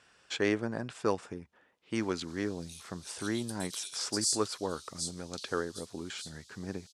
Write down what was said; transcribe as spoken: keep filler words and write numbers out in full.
Shaven and filthy, he was reeling from three nights' sleepless work on the Military Revolutionary Committee.